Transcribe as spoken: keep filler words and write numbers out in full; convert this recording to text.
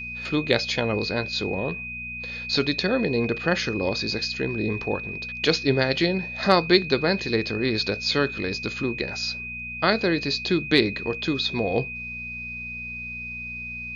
flue gas channels, and so on. So determining the pressure loss is extremely important. Just imagine how big the ventilator is that circulates the flue gas. Either it is too big or too small.